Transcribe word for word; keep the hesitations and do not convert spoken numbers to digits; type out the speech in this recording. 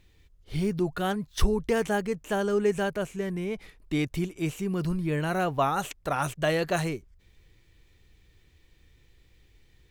हे दुकान छोट्या जागेत चालवले जात असल्याने तेथील एसीमधून येणारा वास त्रासदायक आहे.